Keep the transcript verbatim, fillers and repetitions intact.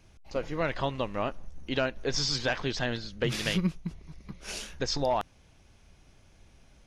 So if you run a condom, right, you don't, it's just exactly the same as being your meat. That's a lie.